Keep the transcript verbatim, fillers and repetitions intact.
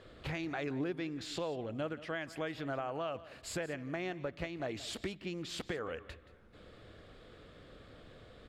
became a living soul. Another translation that I love said, and man became a speaking spirit.